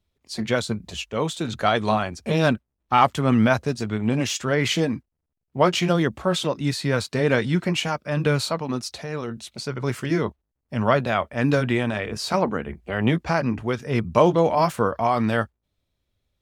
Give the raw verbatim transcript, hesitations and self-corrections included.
suggested dosage guidelines and optimum methods of administration. Once you know your personal E C S data, you can shop Endo supplements tailored specifically for you. And right now, EndoDNA is celebrating their new patent with a BOGO offer on their